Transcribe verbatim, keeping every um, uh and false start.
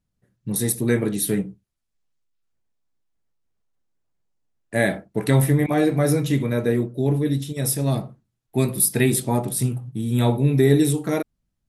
Não sei se tu lembra disso aí. É, porque é um filme mais, mais antigo, né? Daí o Corvo ele tinha, sei lá, quantos? Três, quatro, cinco. E em algum deles o cara